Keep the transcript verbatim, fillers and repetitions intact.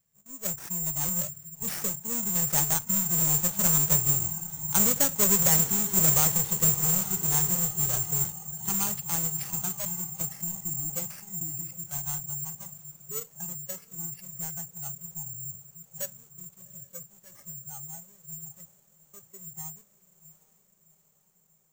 Vaccine लगाई है उससे तीन गुना ज्यादा इन दुनिया को फराहम कर दी। अमेरिका कोविड नाइन्टीन की वबा से शिकस्त देने की इरादे में पूरा से समाज आलमी सतह पर मुफ्त वैक्सीन के लिए वैक्सीन डोजेस की तादाद बढ़ाकर एक अरब दस करोड़ से ज्यादा खुराकें हो रही है। डब्ल्यू एच ओ की टेक्निकल संस्था मार्वल के मुताबिक